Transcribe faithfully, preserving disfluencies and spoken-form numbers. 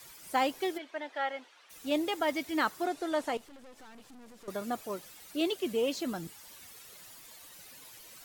Cycle വിൽപ്പനക്കാരൻ എന്റെ ബജറ്റിന് അപ്പുറത്തുള്ള സൈക്കിളുകൾ കാണിക്കുന്നത് തുടർന്നപ്പോൾ എനിക്ക് ദേഷ്യം വന്നു.